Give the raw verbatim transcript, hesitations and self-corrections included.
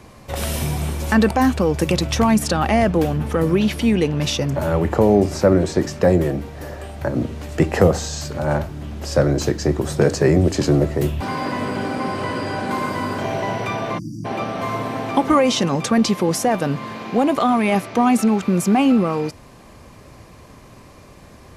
and a battle to get a TriStar airborne for a refuelling mission. Uh, we call seven oh six Damien um, because uh, seven and six equals thirteen, which is in the key. Operational twenty-four seven, one of R A F Brize Norton's main roles